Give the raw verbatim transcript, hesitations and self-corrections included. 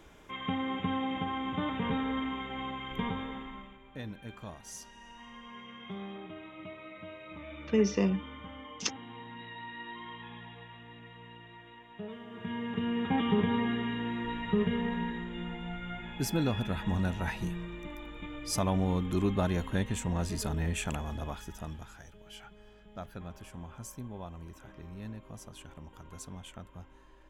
انعکاس. بزن بسم الله الرحمن الرحیم. سلام و درود بر یکایک شما عزیزان شنونده، وقتتان بخیر باشه. در خدمت شما هستیم با برنامه تحلیلی انعکاس از شهر مقدس مشهد و